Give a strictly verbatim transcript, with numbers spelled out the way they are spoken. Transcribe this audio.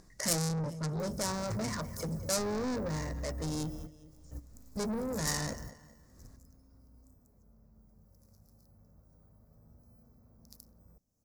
Thì một phần lý do bé học trường tư là tại vì Ly muốn là